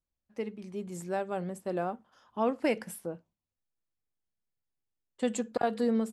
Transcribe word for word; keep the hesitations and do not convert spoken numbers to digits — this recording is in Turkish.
karakteri bildiği diziler var. Mesela Avrupa Yakası. Çocuklar duymasın